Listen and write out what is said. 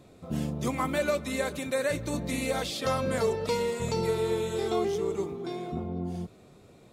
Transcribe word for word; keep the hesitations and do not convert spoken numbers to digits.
De uma melodia que endereita o dia, chama eu king, eu juro.